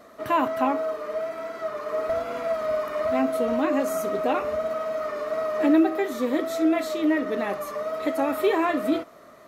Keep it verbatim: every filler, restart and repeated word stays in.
دقاقه هانتوما. ها الزبده انا ما كنجهدش الماشينه البنات حيت راه فيها الفيت